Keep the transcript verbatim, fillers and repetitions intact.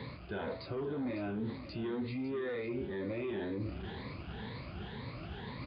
dot togaman, T O G A M A N,